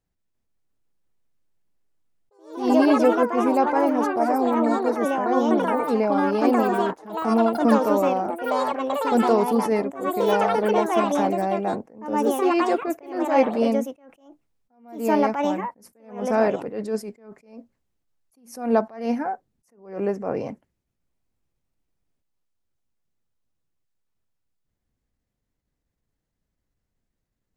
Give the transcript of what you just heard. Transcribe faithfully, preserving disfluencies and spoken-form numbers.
Sí, yo creo que si la pareja es para uno, pues es para uno y le va bien y lucha como con toda, con todo su ser porque la relación salga adelante. Entonces sí, yo creo que les va a ir bien a María y a Juan. Esperemos a ver, pero yo sí creo que si son la pareja, seguro les va bien.